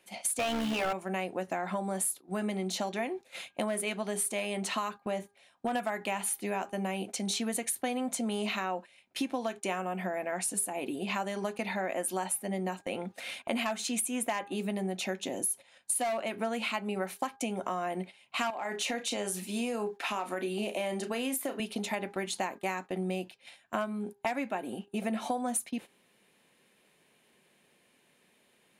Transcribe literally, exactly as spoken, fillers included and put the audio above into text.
staying here overnight with our homeless women and children and was able to stay and talk with one of our guests throughout the night. And she was explaining to me how people look down on her in our society, how they look at her as less than a nothing, and how she sees that even in the churches. So it really had me reflecting on how our churches view poverty and ways that we can try to bridge that gap and make um, everybody, even homeless people,